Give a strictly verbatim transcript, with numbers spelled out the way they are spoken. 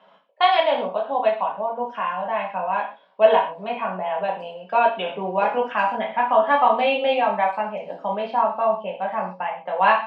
ถ้างั้นเดี๋ยวหนูก็โทรไปขอโทษลูกค้าก็ได้ค่ะว่าวันหลังไม่ทำแล้วแบบนี้ก็เดี๋ยวดูว่าลูกค้าคนไหนถ้าเขาถ้าเขาไม่ไม่ยอมรับความเห็นหรือเขาไม่ชอบก็โอเคก็ทำไปแต่ว่า